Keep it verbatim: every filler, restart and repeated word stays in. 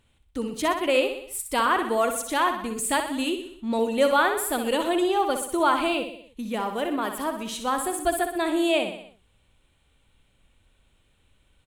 तुमच्याकडे स्टार वॉर्सच्या दिवसातली मौल्यवान संग्रहणीय वस्तू आहे यावर माझा विश्वासच बसत नाहीये.